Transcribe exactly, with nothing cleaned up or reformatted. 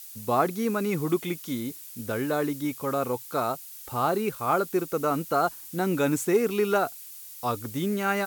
ಬಾಡ್ಗಿ ಮನಿ ಹುಡಕ್ಲಿಕ್ಕಿ ದಳ್ಳಾಳಿಗಿ ಕೊಡ ರೊಕ್ಕಾ ಭಾರೀ ಹಾಳತಿರ್ತದ ಅಂತ ನಂಗನಸೇ ಇರ್ಲಿಲ್ಲಾ. ಅಗ್ದೀ ನ್ಯಾಯ!